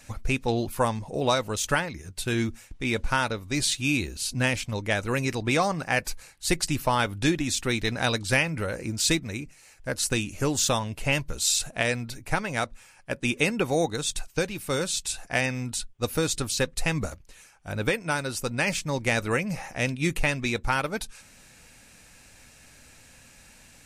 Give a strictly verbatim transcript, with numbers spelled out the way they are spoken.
people from all over Australia to be a part of this year's national gathering. It'll be on at sixty-five Doody Street in Alexandra in Sydney. That's the Hillsong campus. And coming up at the end of August, thirty-first and the first of September, an event known as the National Gathering, and you can be a part of it.